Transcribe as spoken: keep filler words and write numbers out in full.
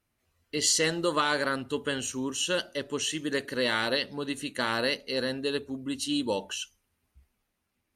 Essendo Vagrant open source, è possibile creare, modificare e rendere pubblici i box.